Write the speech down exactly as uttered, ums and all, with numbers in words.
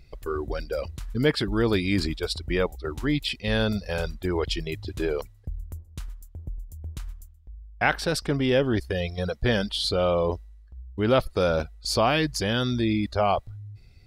upper window. It makes it really easy just to be able to reach in and do what you need to do. Access can be everything in a pinch, so we left the sides and the top